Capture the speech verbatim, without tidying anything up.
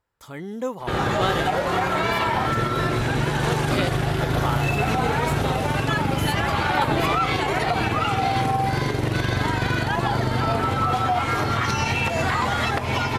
थंड व्हांवपी वाऱ्यांत बाळाचे कुडीर बसता